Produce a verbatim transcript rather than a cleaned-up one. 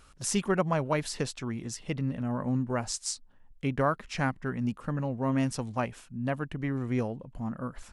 The secret of my wife's history is hidden in our own breasts, a dark chapter in the criminal romance of life, never to be revealed upon earth.